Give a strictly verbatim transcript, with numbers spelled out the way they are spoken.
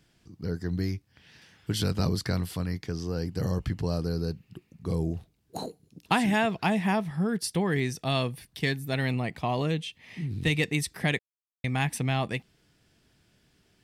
there can be, which I thought was kind of funny because like there are people out there that go. I have I have heard stories of kids that are in like college. Mm. They get these credit, they max them out. They